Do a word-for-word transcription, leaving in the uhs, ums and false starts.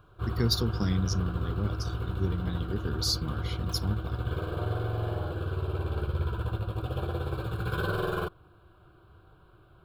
The coastal plain is normally wet, including many rivers, marsh, and swampland.